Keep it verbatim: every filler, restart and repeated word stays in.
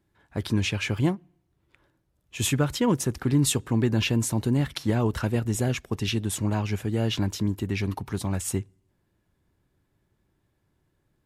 à qui ne cherche rien. Je suis parti en haut de cette colline surplombée d'un chêne centenaire qui a, au travers des âges, protégé de son large feuillage l'intimité des jeunes couples enlacés.